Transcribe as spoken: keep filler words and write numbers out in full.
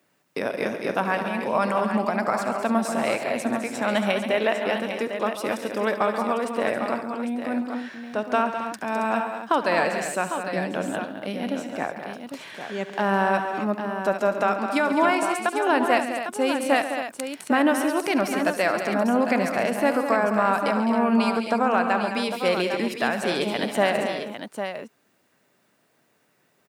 jota hän niin kuin on ollut mukana kasvattamassa, eikä esimerkiksi sellainen heitteille jätetty lapsi, josta tuli alkoholisti ja jonka niin kuin, tota, ää, hautajaisissa Jön Donner ei edes käydä. Mutta tota, mut joo, mua ei siis tavallaan se, se itse, mä en ole siis lukenut sitä teosta, mä en ole lukenut sitä esseekokoelmaa, ja mulla on niin kuin, tavallaan tämä mun biifi ei liity yhtään siihen, että se